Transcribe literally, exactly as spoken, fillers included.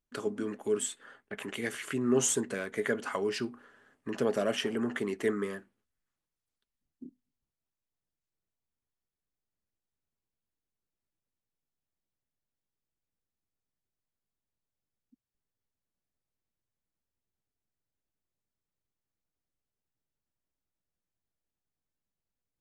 تاخد بيهم كورس. لكن كده في في النص انت كده كده بتحوشه، ان انت ما تعرفش ايه اللي ممكن يتم يعني.